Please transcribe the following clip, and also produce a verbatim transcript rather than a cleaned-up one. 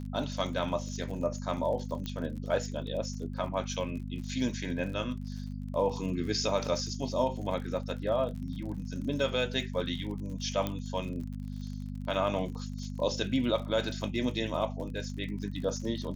Anfang damals des Jahrhunderts kam auf, noch nicht mal in den dreißigern erst, kam halt schon in vielen, vielen Ländern auch ein gewisser halt Rassismus auf, wo man halt gesagt hat, ja, die Juden sind minderwertig, weil die Juden stammen von, keine Ahnung, aus der Bibel abgeleitet von dem und dem ab und deswegen sind die das nicht und